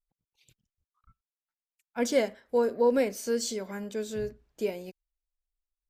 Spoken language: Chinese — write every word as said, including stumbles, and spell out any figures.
而且我我每次喜欢就是点一